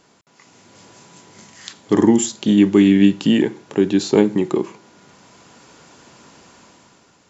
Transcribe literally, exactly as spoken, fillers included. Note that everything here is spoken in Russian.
русские боевики про десантников